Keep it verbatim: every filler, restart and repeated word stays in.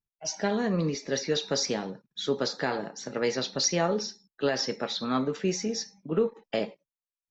Escala Administració especial, Subescala Serveis especials, classe Personal d'oficis, grup E.